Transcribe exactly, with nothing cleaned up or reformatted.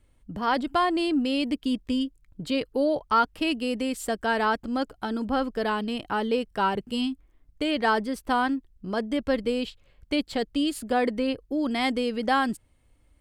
भाजपा ने मेद कीती जे ओह् आक्खे गेदे सकारात्मक अनुभव कराने आह्‌ले कारकें ते राजस्थान, मध्यप्रदेश ते छत्तीसगढ़ दे हुनै दे विधान